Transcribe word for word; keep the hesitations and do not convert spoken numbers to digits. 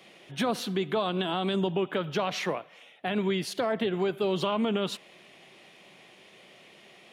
just begun um, in the book of Joshua. And we started with those ominous